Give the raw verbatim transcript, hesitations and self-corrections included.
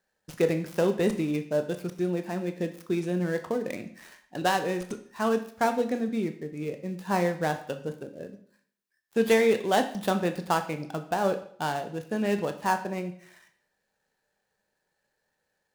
was getting so busy that this was the only time we could squeeze in a recording. And that is how it's probably going to be for the entire rest of the synod. So Jerry, let's jump into talking about uh, the synod, what's happening.